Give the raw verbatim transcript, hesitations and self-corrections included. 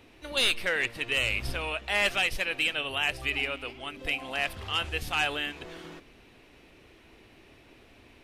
Waker today. So, as I said at the end of the last video, the one thing left on this island